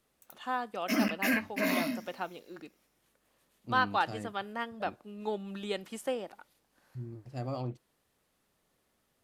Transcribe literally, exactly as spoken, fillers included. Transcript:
ถ้าย้อนกลับไปได้ก็คงอยากจะไปทำอย่างอื่นมากกว่าที่จะมานั่งแบบงมเรียนพิเศษอ่ะใช่เพราะเอา